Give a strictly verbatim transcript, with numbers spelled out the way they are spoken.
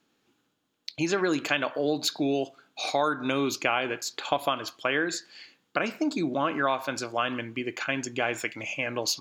He's a really kind of old school, hard-nosed guy that's tough on his players. But I think you want your offensive linemen to be the kinds of guys that can handle some